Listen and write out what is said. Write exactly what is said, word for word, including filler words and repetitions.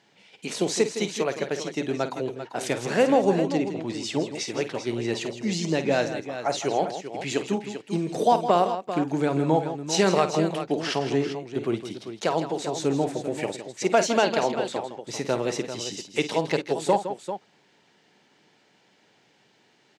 Ils sont sceptiques sur la capacité de Macron à faire vraiment remonter les propositions, et c'est vrai que l'organisation usine à gaz n'est pas rassurante, et puis surtout, ils ne croient pas que le gouvernement tiendra compte pour changer de politique. quarante pour cent seulement font confiance. C'est pas si mal, quarante pour cent, mais c'est un vrai scepticisme. Et trente-quatre pour cent